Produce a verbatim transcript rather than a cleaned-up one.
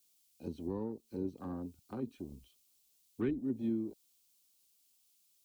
as well as on iTunes. Rate, review,